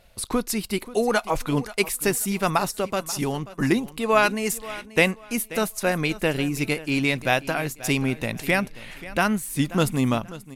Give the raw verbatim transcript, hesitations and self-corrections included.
kurzsichtig oder aufgrund exzessiver Masturbation blind geworden ist, denn ist das zwei Meter riesige Alien weiter als zehn Meter entfernt, dann sieht man es nicht mehr.